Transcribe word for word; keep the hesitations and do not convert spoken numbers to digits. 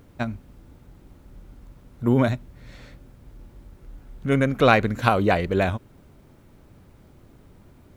ยังรู้ไหมเรื่องนั้นกลายเป็นข่าวใหญ่ไปแล้ว